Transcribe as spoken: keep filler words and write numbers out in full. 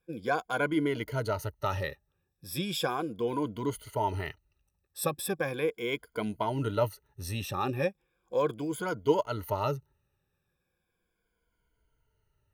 یا عربی میں لکھا جا سکتا ہے۔ ذیشان دونوں درست فارم ہیں۔ سب سے پہلے ایک کمپاؤنڈ لفظ ذیشان ہے اور دوسرا دو الفاظ